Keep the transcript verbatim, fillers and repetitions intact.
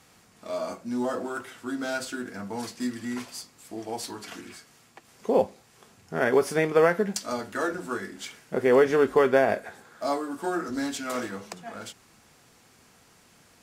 uh, new artwork, remastered, and a bonus D V D full of all sorts of goodies. Cool. All right, what's the name of the record? Uh, Garden of Rage. Okay, where did you record that? Uh, we recorded at Mansion Audio last year.